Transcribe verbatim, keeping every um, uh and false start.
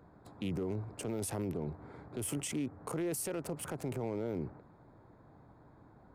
이 등, 저는 삼 등. 솔직히 코리아 세라톱스 같은 경우는